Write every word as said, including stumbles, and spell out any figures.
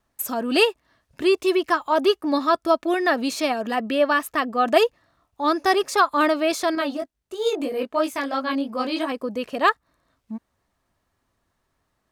मानिसहरूले पृथ्वीका अधिक महत्त्वपूर्ण विषयहरूलाई बेवास्ता गर्दै अन्तरिक्ष अन्वेषणमा यति धेरै पैसा लगानी गरिरहेको देखेर म